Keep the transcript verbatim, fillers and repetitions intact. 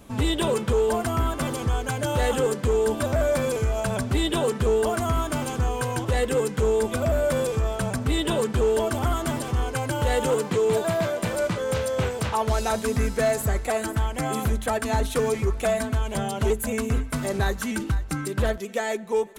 Didodo, Dedodo, Didodo, Dedodo, Didodo, Dedodo. I wanna be the best I can. If you try me, I show you can. Waiting, energy, they drive the guy go.